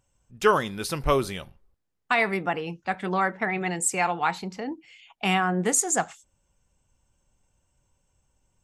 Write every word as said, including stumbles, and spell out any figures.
during the symposium. Hi, everybody. Doctor Laura Perryman in Seattle, Washington. And this is a